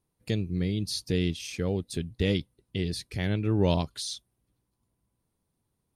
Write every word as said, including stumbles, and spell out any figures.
The second main stage show to date is Canada Rocks.